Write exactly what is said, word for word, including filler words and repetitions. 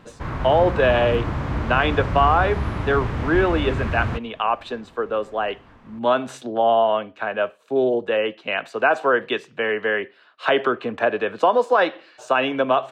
all day, nine to five, there really isn't that many options for those like months long kind of full day camps. So that's where it gets very, very hyper competitive. It's almost like signing them up